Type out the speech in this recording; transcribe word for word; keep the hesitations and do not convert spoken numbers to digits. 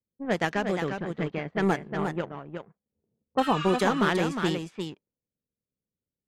因為大家報道詳細嘅新聞內容。國防部長馬里士